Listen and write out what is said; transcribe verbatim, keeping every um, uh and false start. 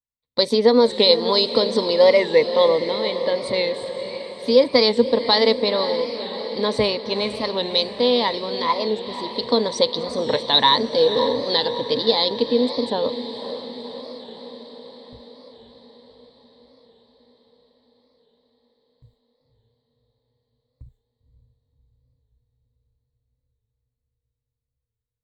Pues sí, somos que muy consumidores de todo, ¿no? Entonces, sí estaría superpadre, pero no sé, ¿tienes algo en mente? ¿Algún área en específico? No sé, quizás un restaurante o una cafetería. ¿En qué tienes pensado?